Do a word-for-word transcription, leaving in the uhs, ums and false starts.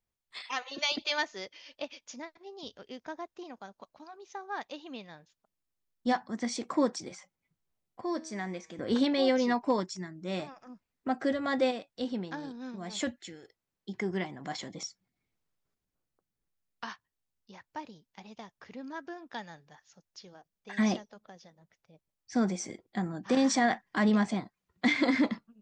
あ、みんな行ってます。え、ちなみにう伺っていいのかなこ、このみさんは愛媛なんですか？いや、私、高知です。うー高知なんですけど、ん、あ、愛媛寄りの高知。高知なんで、うんうん。まあ、車で愛媛うんにはしうんうん。ょっちゅう行くぐらいの場所です。あ、やっぱり、あれだ、車文化なんだ、そっちは。電はい。車とかじゃなくて。そうです。あの、電ああ、車ありません。うんうん。